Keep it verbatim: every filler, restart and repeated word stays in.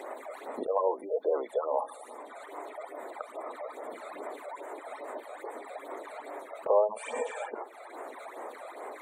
Yellow, yeah, there we go. Bunch.